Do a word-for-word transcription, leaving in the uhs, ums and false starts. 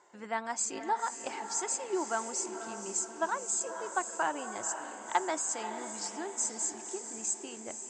Bda asileɣ, iḥbes-as i Yuba uselkim-is, dɣa nessiwel i Takfarinas, amasay n ugezdu n tsenselkimt deg stil.